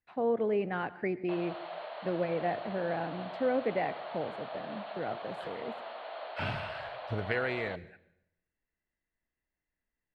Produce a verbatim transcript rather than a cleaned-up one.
totally not creepy the way that her um, Taroga deck pulls have been throughout this series. To the very end.